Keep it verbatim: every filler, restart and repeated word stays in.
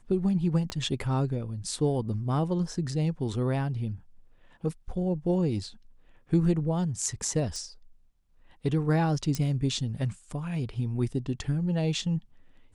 But when he went to Chicago and saw the marvelous examples around him of poor boys who had won success, it aroused his ambition and fired him with a determination